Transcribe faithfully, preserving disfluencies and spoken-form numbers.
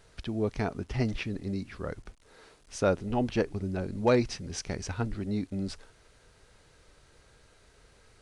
to work out the tension in each rope. So an object with a known weight, in this case one hundred newtons,